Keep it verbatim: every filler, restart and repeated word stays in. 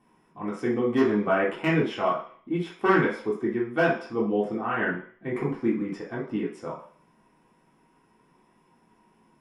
On a signal given by a cannon shot, each furnace was to give vent to the molten iron, and completely to empty itself.